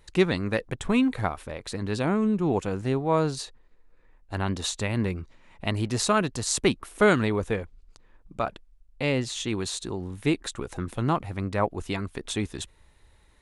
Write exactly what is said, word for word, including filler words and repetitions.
given that between Carfax and his own daughter there was an understanding, and he decided to speak firmly with her. But as she was still vexed with him for not having dealt with young Fitzooth's